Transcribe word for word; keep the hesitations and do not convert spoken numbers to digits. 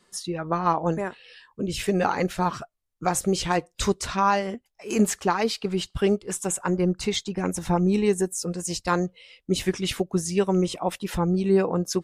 sie ja war. Und, ja. und ich finde einfach, was mich halt total ins Gleichgewicht bringt, ist, dass an dem Tisch die ganze Familie sitzt und dass ich dann mich wirklich fokussiere, mich auf die Familie und so